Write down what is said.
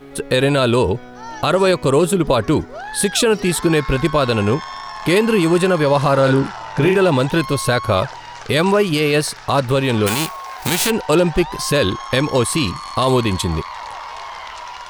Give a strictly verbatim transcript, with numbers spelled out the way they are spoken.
ఎరెనాలో అరవై ఒక్క రోజుల పాటు శిక్షణ తీసుకునే ప్రతిపాదనను కేంద్ర యువజన వ్యవహారాలు, క్రీడల మంత్రిత్వ శాఖ ఎంవైఏఎస్ ఆధ్వర్యంలోని మిషన్ ఒలింపిక్ సెల్ ఎంఓసి ఆమోదించింది.